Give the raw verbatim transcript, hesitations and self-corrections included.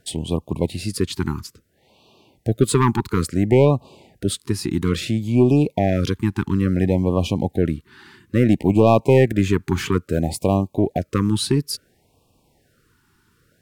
z roku dva tisíce čtrnáct. Pokud se vám podcast líbil, pusťte si i další díly a řekněte o něm lidem ve vašem okolí. Nejlíp uděláte, když je pošlete na stránku Atamusic